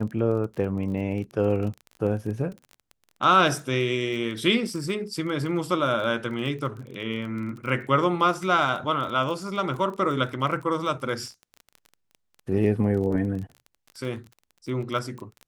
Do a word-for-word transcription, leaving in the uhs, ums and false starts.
ejemplo, Terminator, todas esas. Ah, este, sí, sí, sí, sí me, sí me gusta la, la de Terminator. Em, recuerdo más la, bueno, la dos es la mejor, pero la que más recuerdo es la tres. Sí, es muy buena. Sí, sí, un clásico.